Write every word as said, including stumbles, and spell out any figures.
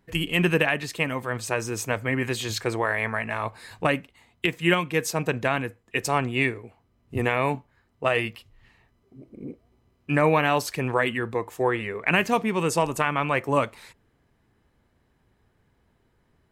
At the end of the day, I just can't overemphasize this enough. Maybe this is just because of where I am right now. Like, if you don't get something done, it, it's on you, you know? Like, no one else can write your book for you. And I tell people this all the time. I'm like, look,